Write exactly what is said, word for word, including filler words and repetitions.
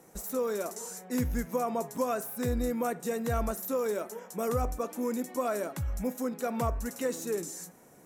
Soya, hivi vama basi ni majanya masoya. Marapa kunipaya, mufun kama application.